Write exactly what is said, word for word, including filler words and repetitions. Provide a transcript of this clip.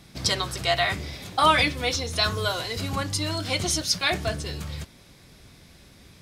channel together. All our information is down below, and if you want to, hit the subscribe button.